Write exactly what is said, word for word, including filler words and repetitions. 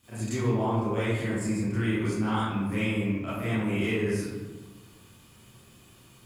to do along the way here in season three. It was not in vain. A family is